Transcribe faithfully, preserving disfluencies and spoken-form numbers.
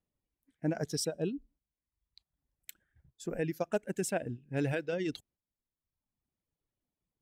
أنا أتساءل سؤالي فقط، أتساءل هل هذا يدخل